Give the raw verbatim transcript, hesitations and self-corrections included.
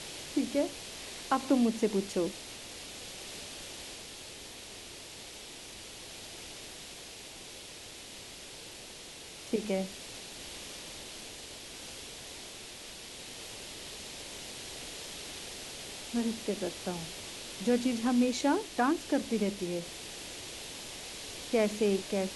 ठीक है, अब तुम मुझसे पूछो। ठीक है। मैं रिश्ते करता हूँ जो चीज़ हमेशा डांस करती रहती है। कैसे कैसे